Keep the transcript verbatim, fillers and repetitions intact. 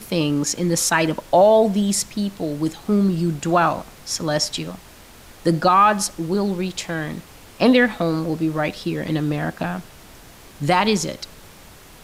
things in the sight of all these people with whom you dwell, Celestial. The gods will return, and their home will be right here in America. That is it.